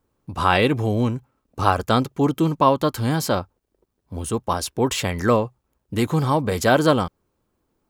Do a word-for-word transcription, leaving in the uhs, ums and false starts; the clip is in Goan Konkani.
भायर भोंवून भारतांत परतून पावतां थंय आसां, म्हजो पासपोर्ट शेणलो देखून हांव बेजार जालां.